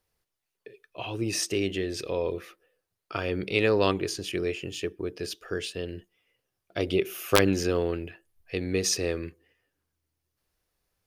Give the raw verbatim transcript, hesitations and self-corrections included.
all these stages of I'm in a long distance relationship with this person. I get friend zoned. I miss him.